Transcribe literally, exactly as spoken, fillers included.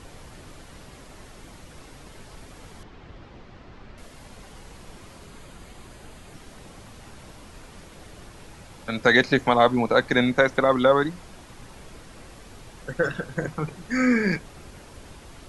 انت جيت لي في ملعبي، متأكد ان انت عايز تلعب اللعبة دي؟